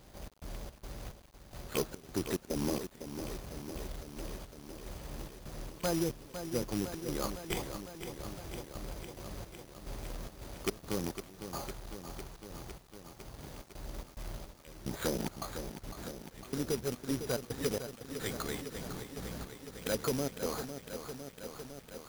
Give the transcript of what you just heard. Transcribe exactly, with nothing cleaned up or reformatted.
tutto con noi, meglio, meglio come gli occhi, con insomma, l'unico giornalista sei qui, raccomando,